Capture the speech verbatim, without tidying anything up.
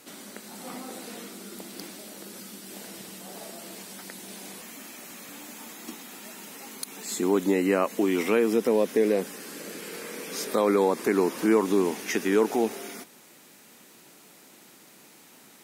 Сегодня я уезжаю из этого отеля. Ставлю отелю твердую четверку.